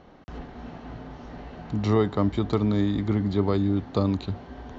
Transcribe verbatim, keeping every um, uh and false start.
джой компьютерные игры где воюют танки